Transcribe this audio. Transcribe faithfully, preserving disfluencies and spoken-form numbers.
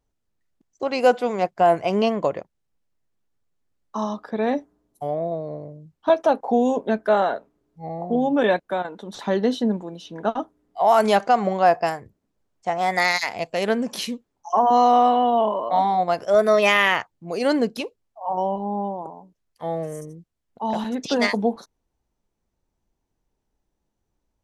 소리가 좀 약간 앵앵거려. 아, 그래? 어, 살짝 고음, 약간, 어. 고음을 약간 좀 잘 내시는 분이신가? 어, 아니, 약간 뭔가 약간, 장현아, 약간 이런 느낌? 아, 어, 막, 은우야, 뭐 이런 느낌? 어, 어, 약간 아, 이게 또 후진아. 약간 목,